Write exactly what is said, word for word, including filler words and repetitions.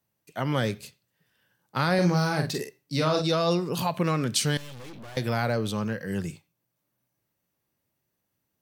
I'm like, I'm hot. Y'all, y'all hopping on the train. Late Brad, glad I was on there early.